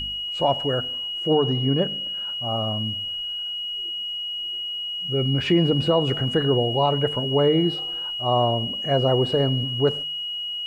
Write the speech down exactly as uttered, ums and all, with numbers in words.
software for the unit. Um, the machines themselves are configurable a lot of different ways. Um, as I was saying, with